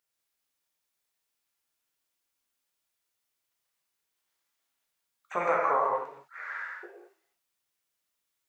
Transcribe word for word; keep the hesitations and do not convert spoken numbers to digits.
Son d'accordo.